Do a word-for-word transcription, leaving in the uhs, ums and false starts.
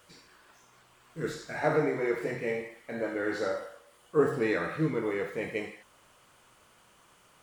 There's a heavenly way of thinking, and then there's a earthly or human way of thinking.